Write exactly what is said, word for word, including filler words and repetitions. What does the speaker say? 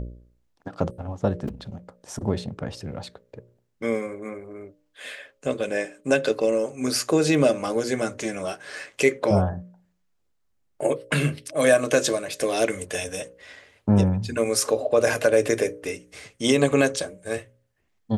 なんか騙されてるんじゃないかってすごい心配してるらしくって。うんうんうん。なんかね、なんかこの息子自慢、孫自慢っていうのが結構はい。お親の立場の人があるみたいで、いや、うちうん。の息子ここで働いててって言えなくなっちゃうんでね。